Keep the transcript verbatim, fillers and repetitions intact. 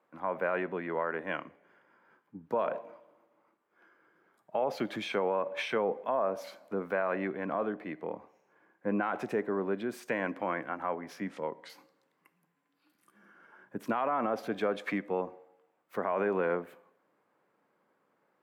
and how valuable you are to him, but also to show, up, show us the value in other people, and not to take a religious standpoint on how we see folks. It's not on us to judge people for how they live